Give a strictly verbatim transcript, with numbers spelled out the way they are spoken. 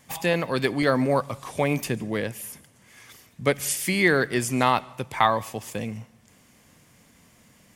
often or that we are more acquainted with. But fear is not the powerful thing.